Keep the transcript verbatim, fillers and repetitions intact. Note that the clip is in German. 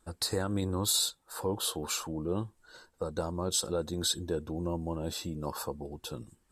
Der Terminus Volkshochschule war damals allerdings in der Donaumonarchie noch verboten.